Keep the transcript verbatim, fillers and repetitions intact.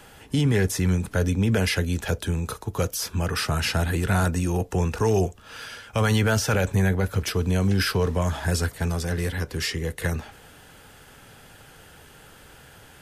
E-mail címünk pedig miben segíthetünk kukac marosvásárhelyi rádió pont ro. Amennyiben szeretnének bekapcsolódni a műsorba ezeken az elérhetőségeken.